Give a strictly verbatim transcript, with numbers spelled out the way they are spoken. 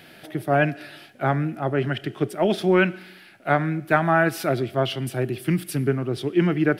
aufgefallen, ähm, aber ich möchte kurz ausholen. Ähm, damals, also ich war schon seit ich fünfzehn bin oder so, immer wieder